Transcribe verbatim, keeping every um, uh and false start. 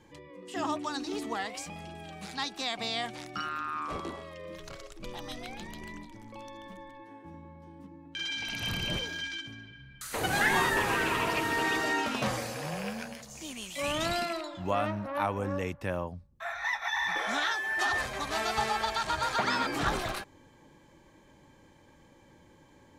Sure hope one of these works. Night, Care Bear. One hour later.